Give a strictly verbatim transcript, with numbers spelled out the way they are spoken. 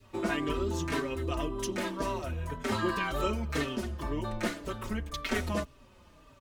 Bangers were about to arrive with their vocal group, the Crypt Kicker.